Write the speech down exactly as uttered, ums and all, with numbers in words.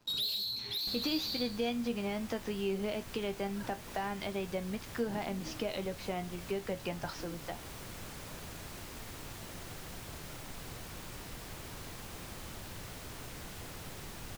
Ити испирдиэн дьиҥинэн татыйыыһы эккирэтэн таптаан эрэйдэммит кыыһа эмискэ өлөксөөндүргүө кэргэн тахсыбыта